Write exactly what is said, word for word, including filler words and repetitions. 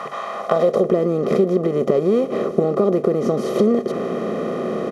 un rétroplanning crédible et détaillé, ou encore des connaissances fines